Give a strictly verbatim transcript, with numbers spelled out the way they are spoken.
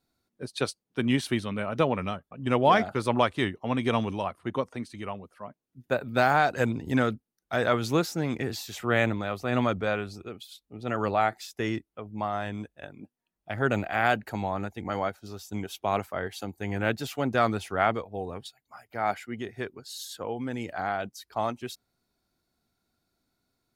It's just the news feeds on there. I don't want to know. You know why? Because yeah. I'm like you. I want to get on with life. We've got things to get on with, right? That, that and, you know, I, I was listening. It's just randomly. I was laying on my bed. It was, it was, I was in a relaxed state of mind. And I heard an ad come on. I think my wife was listening to Spotify or something. And I just went down this rabbit hole. I was like, my gosh, we get hit with so many ads, conscious